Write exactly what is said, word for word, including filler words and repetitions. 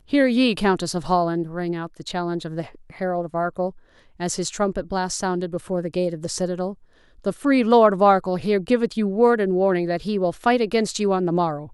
"Hear ye, Countess of Holland," rang out the challenge of the Herald of Arkell, as his trumpet blast sounded before the gate of the citadel. "The free Lord of Arkell here giveth you word and warning that he will fight against you on the morrow.